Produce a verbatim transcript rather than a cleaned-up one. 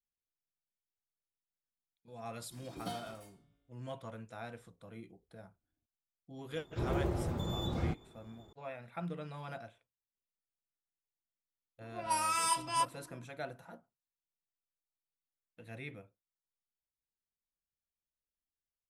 وعلى سموحة بقى و- والمطر انت عارف الطريق وبتاع، وغير الحوادث اللي بتبقى على الطريق، فالموضوع يعني الحمد لله ان هو نقل. آه الاستاذ محمد فايز كان بيشجع الاتحاد. غريبة.